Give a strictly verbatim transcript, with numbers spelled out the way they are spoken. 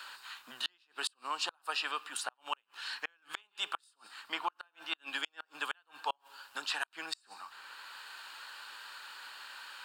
dieci persone, non ce la facevo più, stavo morendo, venti persone, mi guardavo indietro, indovinate un po', non c'era più nessuno.